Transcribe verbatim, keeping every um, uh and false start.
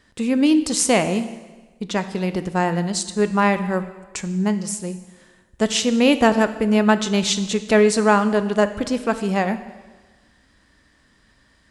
Do you mean to say, ejaculated the violinist, who admired her tremendously, that she made that up in the imagination she carries around under that pretty fluffy hair?